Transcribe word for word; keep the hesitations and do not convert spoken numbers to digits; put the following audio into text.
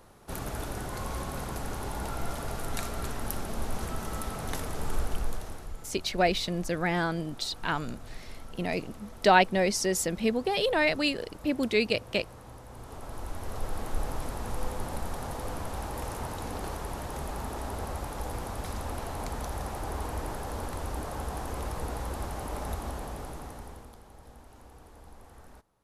Situations around, um, you know, diagnosis, and people get, you know, we people do get get.